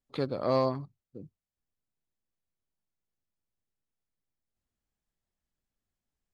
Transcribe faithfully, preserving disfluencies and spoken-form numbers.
كده اه.